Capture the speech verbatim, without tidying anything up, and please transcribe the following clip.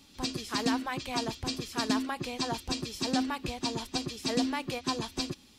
panties. I love my cat. I love panties. I love my cat. I love panties. I love my cat. I love panties. I love my cat. I love panties.